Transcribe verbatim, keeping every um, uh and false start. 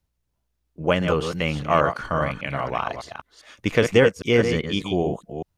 when those things are occurring in our lives. Because there is an equal